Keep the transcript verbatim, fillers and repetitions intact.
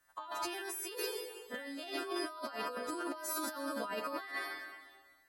अप्ठ्यारो सिनी र ल्याउनु नभएको टुर बस सुझाउनु भएकोमा